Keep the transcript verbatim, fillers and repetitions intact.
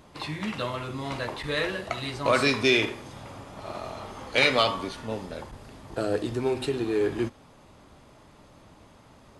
Dans le monde actuel, les anciens... What is the uh, aim of this movement? Euh, il demande quel est le